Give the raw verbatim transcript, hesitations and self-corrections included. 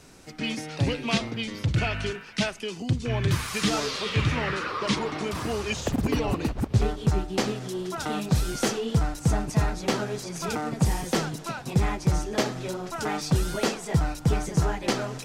Peace with my peace, packing, asking who want it. You got it or you flaunt it. That Brooklyn bull is we on it. Biggie, biggie, biggie, can't you see? Sometimes your words just hypnotize me, and I just love your flashy ways. I guess that's why they broke.